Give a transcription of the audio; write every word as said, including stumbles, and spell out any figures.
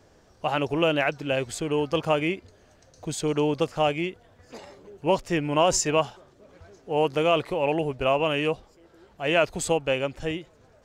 waxaanu ku leenahay Cabdilaahi ku soo dhawow dalkaagii ku soo dhawow dadkaagii waqti munaasib ah oo dagaalkii ololuhu bilaabanayo ayaad ku soo beegantay